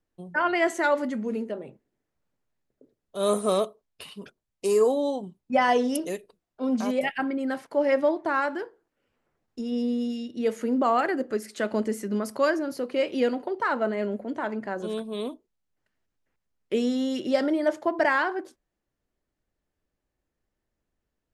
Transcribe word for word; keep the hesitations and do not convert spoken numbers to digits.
Ela ia ser alvo de bullying também. Aham. Eu, E aí, eu. um Ah, dia, tá. a menina ficou revoltada e, e eu fui embora depois que tinha acontecido umas coisas, não sei o quê, e eu não contava, né? Eu não contava em casa. Eu ficava- Uhum. E, e a menina ficou brava,